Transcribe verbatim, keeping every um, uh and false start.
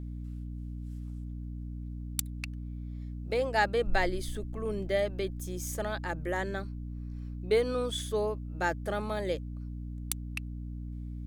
Bengabe bali suklunde beti sran a blanan, be nu so ba tranman le.